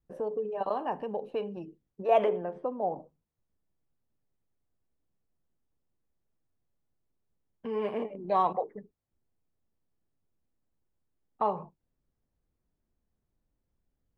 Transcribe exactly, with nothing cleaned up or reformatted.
xưa tôi nhớ là cái bộ phim gì Gia Đình là số một. Ừ, ừ, rồi bộ phim. Ồ,